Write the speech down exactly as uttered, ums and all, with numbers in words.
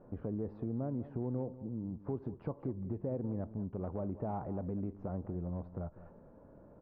e fra gli esseri umani sono mh, forse ciò che determina appunto la qualità e la bellezza anche della nostra